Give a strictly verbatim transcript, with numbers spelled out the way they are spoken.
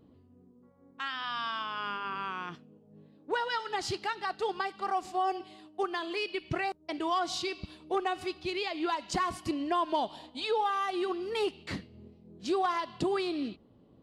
Ah, wewe unashikanga tu microphone, una lead praise and worship, unafikiria you are just normal. You are unique. You are doing